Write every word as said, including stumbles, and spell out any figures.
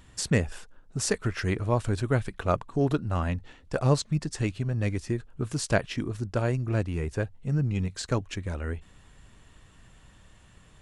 Smith, the secretary of our photographic club, called at nine to ask me to take him a negative of the statue of the dying gladiator in the Munich Sculpture Gallery.